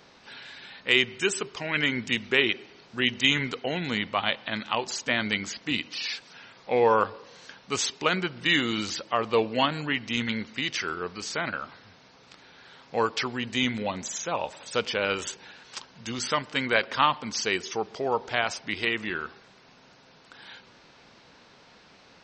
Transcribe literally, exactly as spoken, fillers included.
A disappointing debate redeemed only by an outstanding speech, or the splendid views are the one redeeming feature of the center, or to redeem oneself, such as do something that compensates for poor past behavior,